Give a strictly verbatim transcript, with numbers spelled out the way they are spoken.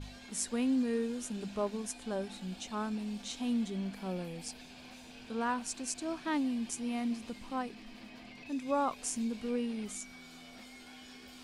The swing moves and the bubbles float in charming, changing colours. The last is still hanging to the end of the pipe and rocks in the breeze.